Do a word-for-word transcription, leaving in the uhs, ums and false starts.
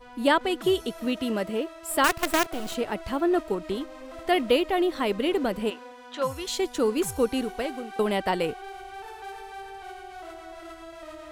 यापैकी इक्विटीमध्ये साठ हजार तीनशे अठ्ठावन्न कोटी तर डेट आणि हायब्रीडमध्ये चोवीसशे चोवीस कोटी रुपये गुंतवण्यात आले.